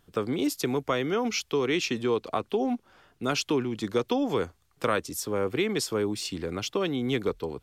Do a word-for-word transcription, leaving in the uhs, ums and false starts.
Это вместе мы поймем, что речь идет о том, на что люди готовы тратить свое время, свои усилия, на что они не готовы